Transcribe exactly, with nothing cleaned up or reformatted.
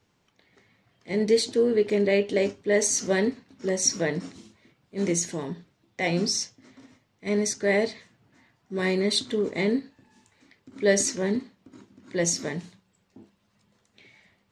And this two we can write like plus one plus one in this form times n square minus two n plus one plus one.